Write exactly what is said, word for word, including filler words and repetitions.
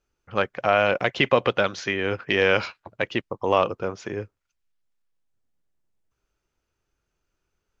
Like I I keep up with the M C U. Yeah, I keep up a lot with the M C U.